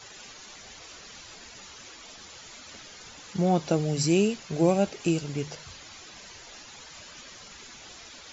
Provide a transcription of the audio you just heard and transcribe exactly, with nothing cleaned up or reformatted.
мотомузей город ирбит